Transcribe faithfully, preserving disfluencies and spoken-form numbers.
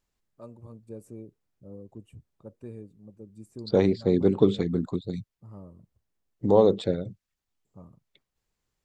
अंग भंग जैसे अ, कुछ करते हैं, मतलब जिससे उनका सही दिमाग सही, बदल बिल्कुल सही, जाए। बिल्कुल सही। हाँ। तो बहुत अच्छा है। हाँ।